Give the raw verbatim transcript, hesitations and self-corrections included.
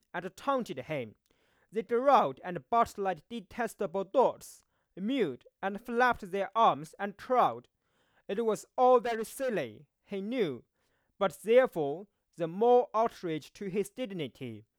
and taunted him. They growled and barked like detestable dogs, mewed and flapped their arms and trowed. It was all very silly, he knew, but therefore the more outrage to his dignity.